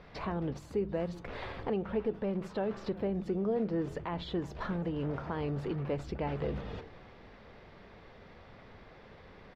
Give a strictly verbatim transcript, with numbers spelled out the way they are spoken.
town of Siversk, and in cricket, Ben Stokes defends England as Ashes partying claims investigated.